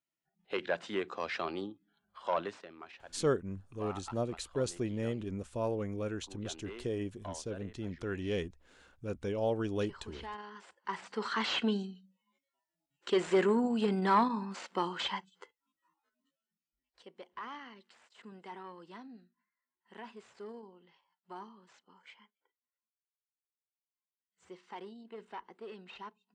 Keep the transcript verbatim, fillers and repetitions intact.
Certain, though it is not expressly named in the following letters to Mister Cave in seventeen thirty-eight, that they all relate to it. ز فریب وعده امشب